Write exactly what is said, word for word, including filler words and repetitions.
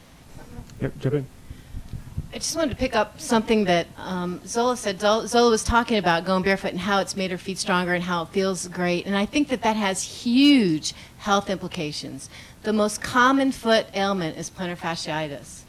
Yep, jump in. I just wanted to pick up something that um, Zola said. Zola was talking about going barefoot and how it's made her feet stronger and how it feels great. And I think that that has huge health implications. The most common foot ailment is plantar fasciitis.